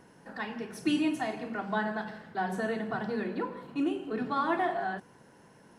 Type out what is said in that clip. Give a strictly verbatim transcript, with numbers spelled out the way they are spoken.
Kind experience ആയിരിക്കും റംബാൻ എന്ന് Lal sir എന്നെ പറഞ്ഞു കഴിഞ്ഞു. ഇനി ഒരുപാട്